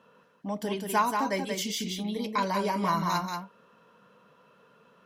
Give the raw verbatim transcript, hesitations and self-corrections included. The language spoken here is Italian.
motorizzata dai dieci cilindri alla Yamaha.